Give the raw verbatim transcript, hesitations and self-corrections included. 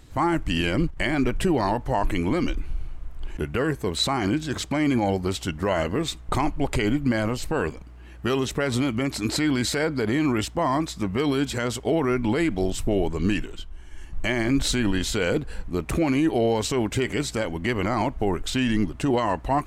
five p m and a two-hour parking limit. The dearth of signage explaining all of this to drivers complicated matters further. Village President Vincent Seeley said that in response, the village has ordered labels for the meters. And Seeley said the twenty or so tickets that were given out for exceeding the two-hour parking